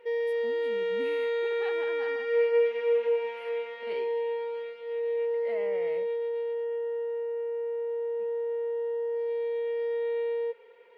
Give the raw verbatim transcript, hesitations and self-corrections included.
Escondido. É.